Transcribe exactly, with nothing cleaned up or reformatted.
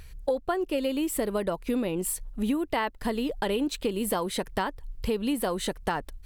Open केलेली सर्व documents view टॅबखाली arrange केली जाऊ शकतात ठेवली जाऊ शकतात.